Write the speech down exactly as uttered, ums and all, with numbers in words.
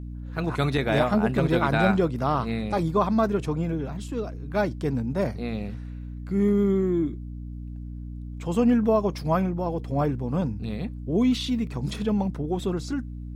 한국 경제가요? 네, 한국 안정적이다. 경제가 안정적이다. 예. 딱 이거 한마디로 정의를 할 수가 있겠는데 예. 그 조선일보하고 중앙일보하고 동아일보는 예. 오이시디 경제전망 보고서를 쓸